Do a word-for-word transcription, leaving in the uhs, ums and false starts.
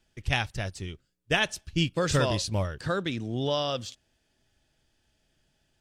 the calf tattoo. That's peak First Kirby of all, Smart. Kirby loves